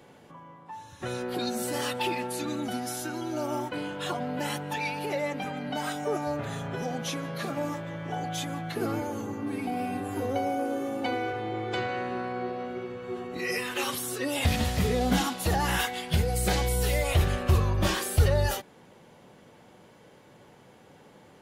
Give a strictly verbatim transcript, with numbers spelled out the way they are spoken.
Cause I could do this alone. I'm at the end of my road. Won't you come, won't you come me home? And I'm sick, and I'm tired. Yes, I'm sick of myself.